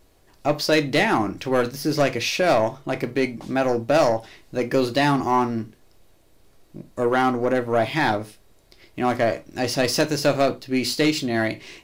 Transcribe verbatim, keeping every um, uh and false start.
upside down, to where this is like a shell, like a big metal bell that goes down on around whatever I have. You know, like I, I, I set this stuff up to be stationary,